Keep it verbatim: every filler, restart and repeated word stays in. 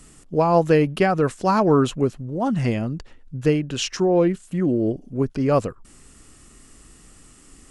While they gather flowers with one hand, they destroy fuel with the other.